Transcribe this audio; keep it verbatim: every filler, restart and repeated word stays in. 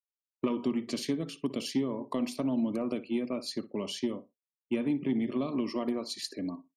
L'autorització d'explotació consta en el model de guia de circulació i ha d'imprimir-la l'usuari del sistema.